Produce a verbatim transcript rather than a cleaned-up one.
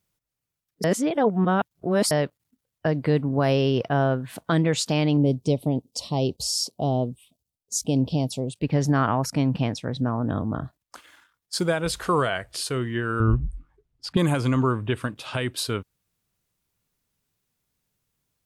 Zero was a, a good way of understanding the different types of skin cancers, because not all skin cancer is melanoma. So that is correct. So your skin has a number of different types of